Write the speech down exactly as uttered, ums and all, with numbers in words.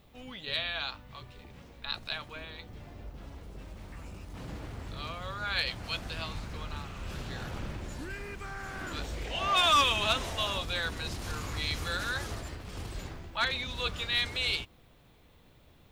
Oh yeah. Okay, not that way. Alright, what the hell is going on over here? Whoa! Hello there, Mister Reaver. Why are you looking at me?